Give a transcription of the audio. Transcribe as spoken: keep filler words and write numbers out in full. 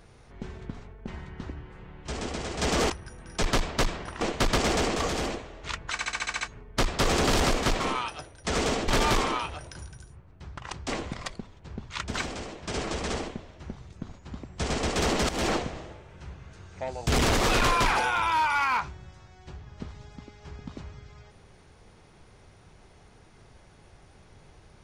Follow. Ah!